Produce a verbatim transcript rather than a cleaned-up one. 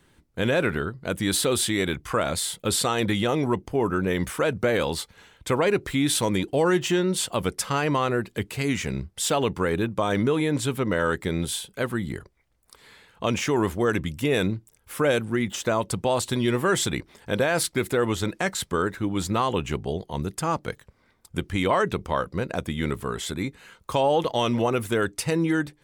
An editor at the Associated Press assigned a young reporter named Fred Bales to write a piece on the origins of a time-honored occasion celebrated by millions of Americans every year. Unsure of where to begin, Fred reached out to Boston University and asked if there was an expert who was knowledgeable on the topic. The P R department at the university called on one of their tenured